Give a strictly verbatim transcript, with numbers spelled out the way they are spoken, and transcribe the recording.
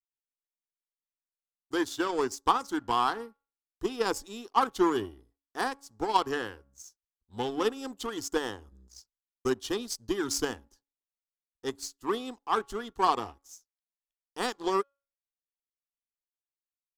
This show is sponsored by P S E Archery, Axe Broadheads, Millennium Tree Stands, The Chase Deer Scent, Extreme Archery Products, Antler